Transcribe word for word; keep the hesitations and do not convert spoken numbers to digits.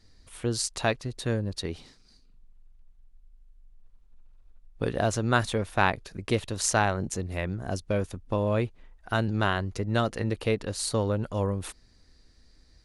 Frizztagged Eternity. But as a matter of fact, the gift of silence in him, as both a boy and man, did not indicate a sullen or unf